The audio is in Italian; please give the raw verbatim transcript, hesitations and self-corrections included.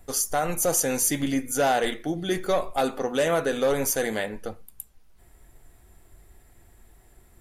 sostanza sensibilizzare il pubblico al problema del loro inserimento.